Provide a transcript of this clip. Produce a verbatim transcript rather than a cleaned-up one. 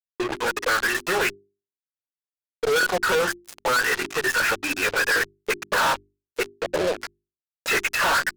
Political posts on educated social media, whether TikTok, TikTok,